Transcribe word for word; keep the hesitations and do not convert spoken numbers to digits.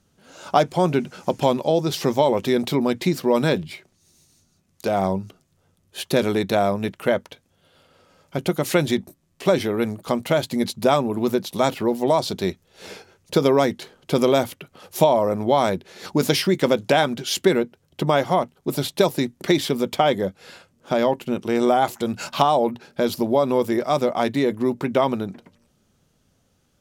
I pondered upon all this frivolity until my teeth were on edge. Down, steadily down, it crept. I took a frenzied pleasure in contrasting its downward with its lateral velocity. To the right, to the left, far and wide, with the shriek of a damned spirit, to my heart, with the stealthy pace of the tiger. I alternately laughed and howled as the one or the other idea grew predominant.